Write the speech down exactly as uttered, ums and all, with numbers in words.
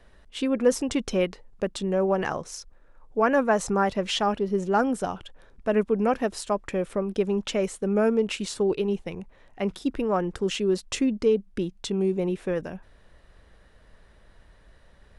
She would listen to Ted, but to no one else. One of us might have shouted his lungs out, but it would not have stopped her from giving chase the moment she saw anything, and keeping on till she was too dead beat to move any further.